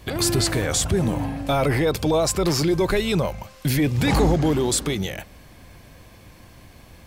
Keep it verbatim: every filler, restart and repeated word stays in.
Стискає спину? Аргет-пластир з лідокаїном. Від дикого болю у спині.